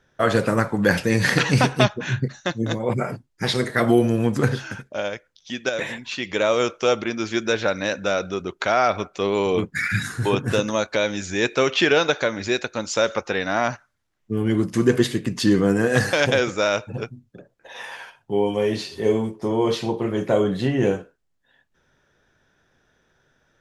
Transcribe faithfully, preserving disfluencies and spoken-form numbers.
Ah, já tá na coberta, hein? Enrolado, achando que acabou o mundo. Aqui dá vinte graus, eu tô abrindo os vidros da janela, da- do, do carro, tô botando uma camiseta ou tirando a camiseta quando sai pra treinar. Meu amigo, tudo é perspectiva, né? Exato. Pô, mas eu tô, acho que vou aproveitar o dia.